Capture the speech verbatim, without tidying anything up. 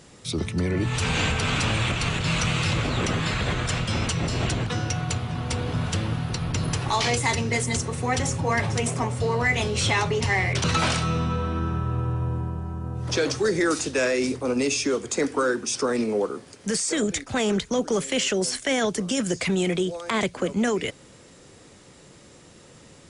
to the community. All those having business before this court, please come forward and you shall be heard. Judge, we're here today on an issue of a temporary restraining order. The suit claimed local officials failed to give the community adequate notice.